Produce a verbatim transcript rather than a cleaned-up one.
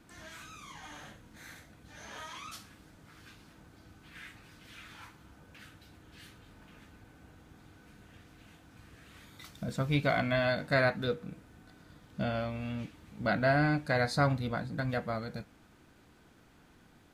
Sau khi các bạn cài đặt được, bạn đã cài đặt xong thì bạn sẽ đăng nhập vào cái